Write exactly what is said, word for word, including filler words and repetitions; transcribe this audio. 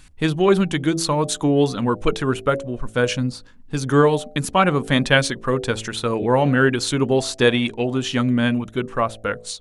His boys went to good solid schools and were put to respectable professions. His girls, in spite of a fantastic protest or so, were all married to suitable, steady, oldish young men with good prospects.